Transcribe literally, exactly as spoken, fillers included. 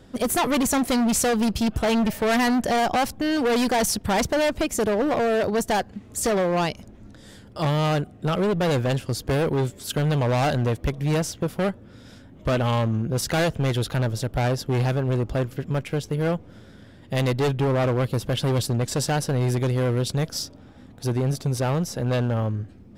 It's not really something we saw V P playing beforehand uh, often. Were you guys surprised by their picks at all, or was that still alright? Uh, not really by the Vengeful Spirit. We've scrimmed them a lot and they've picked V S before. But um, the Skywrath Mage was kind of a surprise. We haven't really played for much versus the hero. And it did do a lot of work, especially versus the Nyx Assassin. And he's a good hero versus Nyx because of the instant silence. And then um,